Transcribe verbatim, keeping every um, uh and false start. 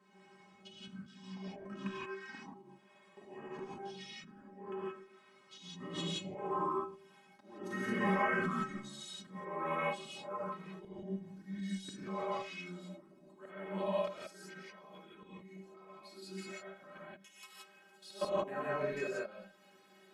So now we get that